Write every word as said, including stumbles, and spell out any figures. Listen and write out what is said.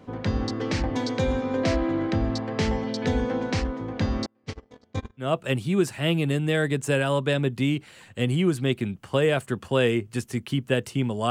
Up and he was hanging in there against that Alabama D, and he was making play after play just to keep that team alive.